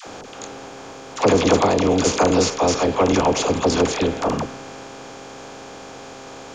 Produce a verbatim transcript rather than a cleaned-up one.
Vor der Wiedervereinigung des Landes war Saigon die Hauptstadt Brazzaville.